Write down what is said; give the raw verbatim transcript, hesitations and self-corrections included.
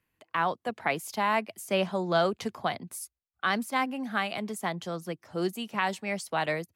Without the price tag, say hello to Quince. I'm snagging high-end essentials like cozy cashmere sweaters,